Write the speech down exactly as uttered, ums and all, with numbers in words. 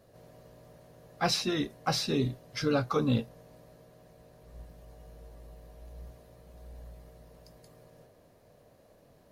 Assez, assez, je la connais.